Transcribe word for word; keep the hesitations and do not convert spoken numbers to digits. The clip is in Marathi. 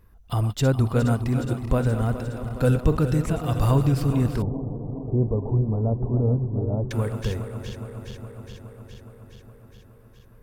आमच्या दुकानातील उत्पादनात कल्पकतेचा अभाव दिसून येतो हे बघून मला थोडं निराश वाटतंय.